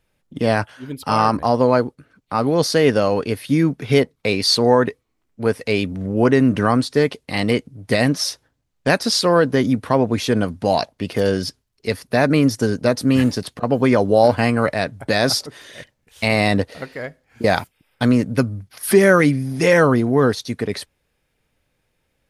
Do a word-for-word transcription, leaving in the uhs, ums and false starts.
Yeah. Even um, Spider-Man. although I I will say though, if you hit a sword with a wooden drumstick and it dents, that's a sword that you probably shouldn't have bought because if that means the that means it's probably a wall hanger at best. Okay. And Okay. yeah, I mean the very, very worst you could expect